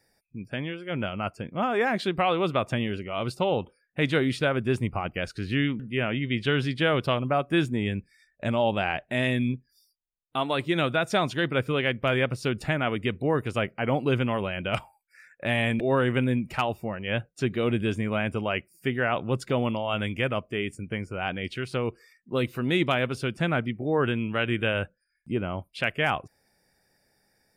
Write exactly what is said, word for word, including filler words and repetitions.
ten years ago? No, not ten. Well, yeah, actually, probably was about ten years ago. I was told, hey, Joe, you should have a Disney podcast because you, you know, you be Jersey Joe talking about Disney and, and all that. And I'm like, you know, that sounds great, but I feel like I, by the episode ten, I would get bored because, like, I don't live in Orlando and or even in California to go to Disneyland to, like, figure out what's going on and get updates and things of that nature. So, like, for me, by episode ten, I'd be bored and ready to, you know, check out.